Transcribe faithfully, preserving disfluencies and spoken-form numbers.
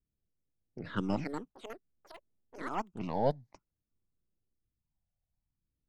الحمام. العض. العض.